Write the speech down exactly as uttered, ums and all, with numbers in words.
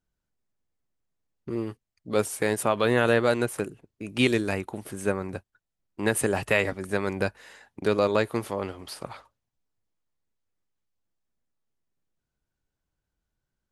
مم. بس يعني صعبانين عليا بقى الناس ال- الجيل اللي هيكون في الزمن ده، الناس اللي هتعيش في الزمن ده، دول الله يكون في عونهم الصراحة.